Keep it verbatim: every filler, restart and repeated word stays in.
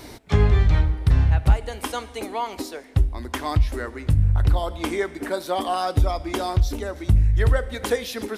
Have I done something wrong, sir? On the contrary, I called you here because our odds are beyond scary. Your reputation